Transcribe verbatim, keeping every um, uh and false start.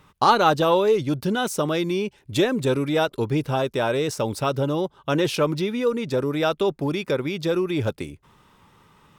આ રાજાઓએ યુદ્ધના સમયની, જેમ જરૂરિયાત ઊભી થાય ત્યારે સંસાધનો અને શ્રમજીવીઓની જરૂરિયાતો પૂરી કરવી જરૂરી હતી.